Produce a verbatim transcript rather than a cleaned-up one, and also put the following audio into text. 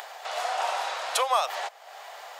Tomado.